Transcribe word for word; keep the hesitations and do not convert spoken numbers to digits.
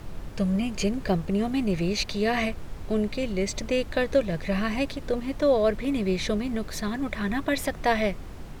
तुमने जिन कंपनियों में निवेश किया है, उनकी लिस्ट देखकर तो लग रहा है कि तुम्हें तो और भी निवेशों में नुकसान उठाना पड़ सकता है।